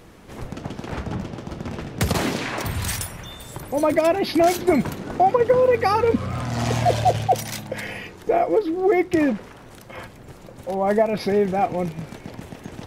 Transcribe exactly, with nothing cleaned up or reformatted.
Oh my god, I sniped him! Oh my god, I got him! That was wicked! Oh, I gotta save that one.